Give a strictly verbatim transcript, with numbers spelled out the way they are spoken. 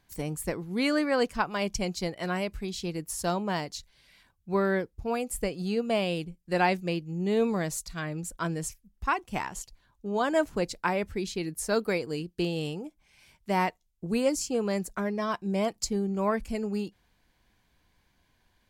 things that really, really caught my attention and I appreciated so much were points that you made that I've made numerous times on this podcast. One of which I appreciated so greatly being that we as humans are not meant to, nor can we